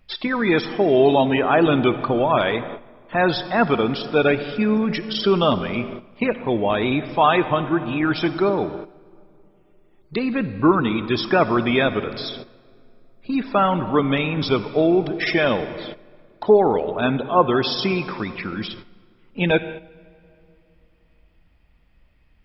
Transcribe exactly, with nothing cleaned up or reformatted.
Mysterious hole on the island of Kauai has evidence that a huge tsunami hit Hawaii five hundred years ago. David Burney discovered the evidence. He found remains of old shells, coral, and other sea creatures in a